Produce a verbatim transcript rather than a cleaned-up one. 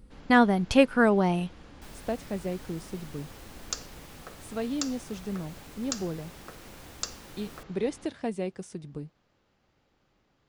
Now then, take her away. Стать хозяйкой судьбы. Своей мне суждено, не более. И Брёстер хозяйка судьбы.